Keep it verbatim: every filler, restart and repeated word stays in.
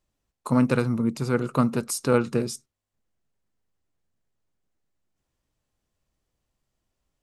comentarás un poquito sobre el contexto del test.